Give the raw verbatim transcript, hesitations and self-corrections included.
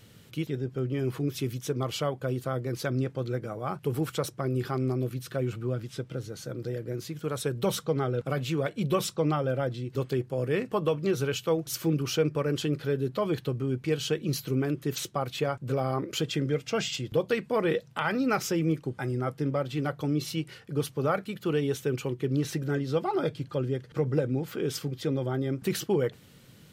Kiedy pełniłem funkcję wicemarszałka i ta agencja mnie podlegała, to wówczas pani Hanna Nowicka już była wiceprezesem tej agencji, która sobie doskonale radziła i doskonale radzi do tej pory. Podobnie zresztą z Funduszem Poręczeń Kredytowych. To były pierwsze instrumenty wsparcia dla przedsiębiorczości. Do tej pory ani na sejmiku, ani na tym bardziej na Komisji Gospodarki, której jestem członkiem, nie sygnalizowano jakichkolwiek problemów z funkcjonowaniem tych spółek.